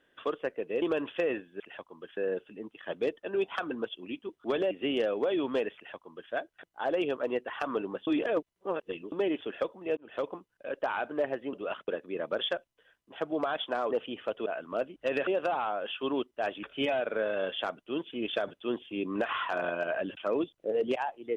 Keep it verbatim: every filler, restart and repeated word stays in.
فرصة كذلك لمن فاز الحكم في الانتخابات أنه يتحمل مسؤوليته ولا يزي ويمارس الحكم بالفعل. عليهم أن يتحملوا مسؤولية ويمارسوا الحكم، لأن الحكم تعبنا هزيمة وأخبار كبيرة برشا نحبوا ما عادش نعاود فيه فترة الماضي. هذا يضع شروط تعجيل اختيار الشعب التونسي. الشعب التونسي منح الفوز لعائلات